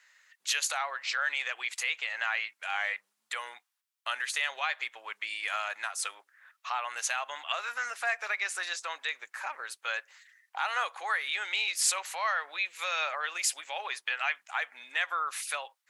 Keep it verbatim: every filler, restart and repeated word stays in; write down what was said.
just our journey that we've taken. I I don't understand why people would be uh, not so hot on this album, other than the fact that I guess they just don't dig the covers. But I don't know, Corey, you and me so far, we've uh, or at least we've always been. I've I've never felt